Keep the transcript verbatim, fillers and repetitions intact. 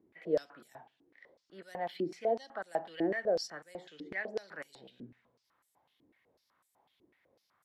Etiòpia i beneficiada per l'aturada dels serveis socials del règim.